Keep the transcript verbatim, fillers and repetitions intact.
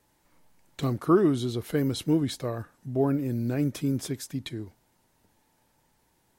Tom Cruise is a famous movie star, born in nineteen sixty-two.